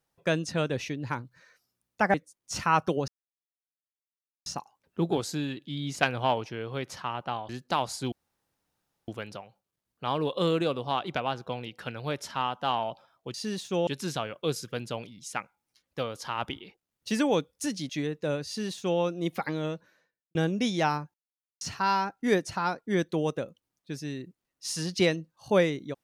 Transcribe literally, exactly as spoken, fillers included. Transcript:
跟车的巡航大概差多少？如果是一一三的话，我觉得会差到十到十五分钟。然后如果二二六的话，一百八十公里可能会差到，我是说，觉得至少有二十分钟以上的差别。其实我自己觉得是说，你反而能力啊差越差越多的，就是时间会有